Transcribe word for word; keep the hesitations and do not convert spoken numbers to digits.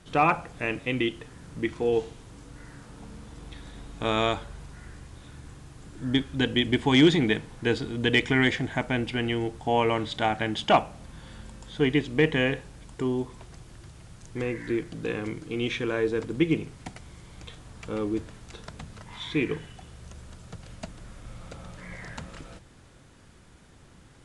start and end it before uh, be, that be, before using them. There's, the declaration happens when you call on start and stop. So it is better to make the, them initialize at the beginning uh, with zero.